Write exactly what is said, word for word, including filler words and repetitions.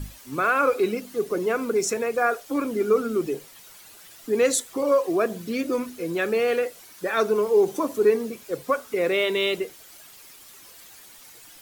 maaro e liɗɗi ko nyamri Sénégal ɓurndi lollude. UNESCO waddi ɗum e nyameele ɗe aduna o fof rendi e poɗɗe reeneede.